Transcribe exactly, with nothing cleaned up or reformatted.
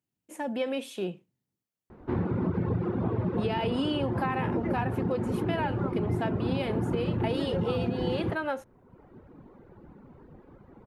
sabia mexer. E aí o cara, o cara ficou desesperado, porque não sabia, não sei. Aí ele entra na